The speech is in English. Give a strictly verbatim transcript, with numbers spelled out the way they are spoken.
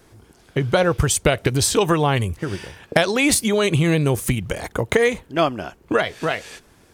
a better perspective, the silver lining. Here we go. At least you ain't hearing no feedback, okay? No, I'm not. Right, right.